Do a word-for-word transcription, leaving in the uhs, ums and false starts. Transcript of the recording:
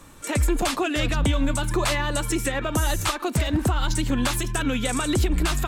Texten vom Kollegen, Junge, was Q R, lass dich selber mal als Barcode scannen, verarsch dich und lass dich dann nur jämmerlich im Knast